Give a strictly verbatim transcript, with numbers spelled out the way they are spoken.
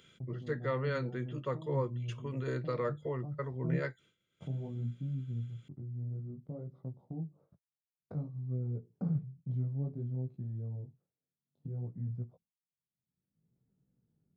Beste kabean deitutako hauteskundeetarako Ouais. elkarguneak. Comme on le dit, je ne veux, je ne veux pas être accro, car euh, je vois des gens qui ont, qui ont eu des